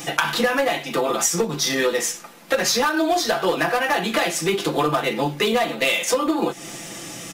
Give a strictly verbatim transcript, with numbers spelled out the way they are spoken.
諦めないっていうところがすごく重要です。ただ市販の模試だとなかなか理解すべきところまで載っていないので、その部分を